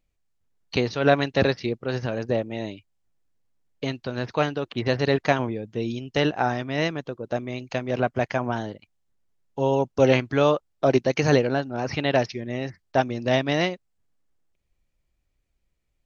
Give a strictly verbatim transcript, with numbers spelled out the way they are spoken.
que solamente recibe procesadores de A M D. Entonces, cuando quise hacer el cambio de Intel a A M D, me tocó también cambiar la placa madre. O, por ejemplo, ahorita que salieron las nuevas generaciones también de A M D,